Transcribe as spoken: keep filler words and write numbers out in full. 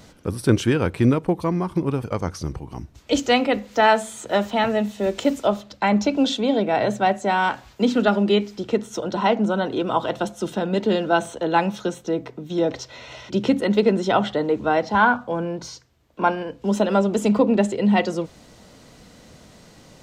Was ist denn schwerer, Kinderprogramm machen oder Erwachsenenprogramm? Ich denke, dass äh, Fernsehen für Kids oft ein Ticken schwieriger ist, weil es ja nicht nur darum geht, die Kids zu unterhalten, sondern eben auch etwas zu vermitteln, was äh, langfristig wirkt. Die Kids entwickeln sich auch ständig weiter und man muss dann immer so ein bisschen gucken, dass die Inhalte so